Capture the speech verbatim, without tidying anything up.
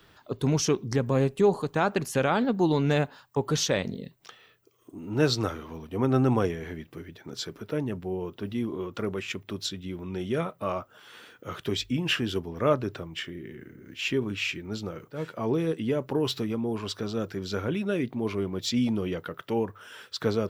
Тому що для багатьох театрів це реально було не по кишені. Не знаю, Володя. У мене немає відповіді на це питання, бо тоді треба, щоб тут сидів не я, а хтось інший з облради там чи ще вищі, не знаю. Так, але я просто я можу сказати взагалі, навіть можу емоційно, як актор, сказати.